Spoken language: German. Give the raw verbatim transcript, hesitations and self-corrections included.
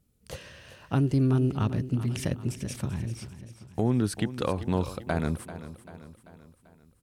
an dem man arbeiten will seitens des Vereins. Und es gibt auch noch einen